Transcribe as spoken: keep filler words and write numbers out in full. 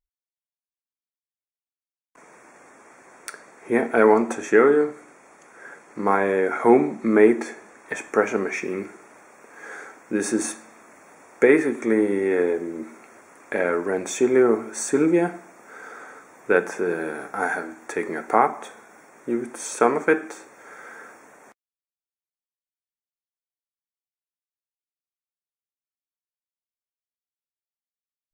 Here I want to show you my homemade espresso machine. This is basically um, a Rancilio Silvia that uh, I have taken apart, used some of it.